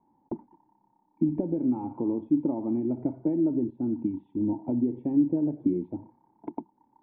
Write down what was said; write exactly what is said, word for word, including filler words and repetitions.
Il tabernacolo si trova nella cappella del Santissimo, adiacente alla chiesa.